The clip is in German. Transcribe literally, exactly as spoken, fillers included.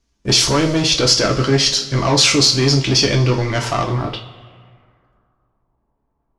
Ich freue mich, dass der Bericht im Ausschuss wesentliche Änderungen erfahren hat.